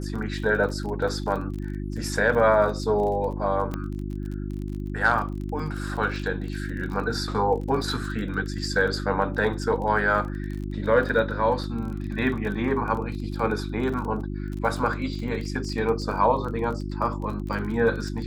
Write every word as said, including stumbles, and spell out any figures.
ziemlich schnell dazu, dass man sich selber so ähm, ja, unvollständig fühlt. Man ist so unzufrieden mit sich selbst, weil man denkt so, oh ja, die Leute da draußen, die leben ihr Leben, haben ein richtig tolles Leben und was mache ich hier? Ich sitze hier nur zu Hause den ganzen Tag und bei mir ist nicht